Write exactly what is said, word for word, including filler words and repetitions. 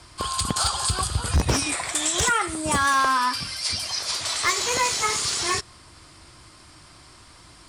Lan ya. Arkadaşlar